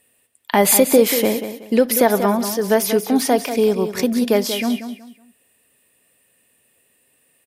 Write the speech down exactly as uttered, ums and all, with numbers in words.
À cet effet, l'observance va se consacrer aux prédications